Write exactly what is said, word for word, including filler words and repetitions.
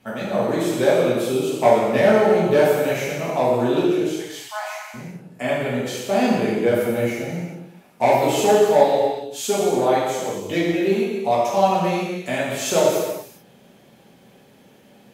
are recent evidences of a narrowing definition of religious expression and an expanding definition of the so-called civil rights of dignity, autonomy, and self